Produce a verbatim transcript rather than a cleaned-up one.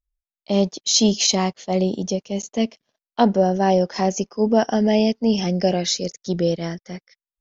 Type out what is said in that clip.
Egy síkság felé igyekeztek, abba a vályogházikóba, amelyet néhány garasért kibéreltek.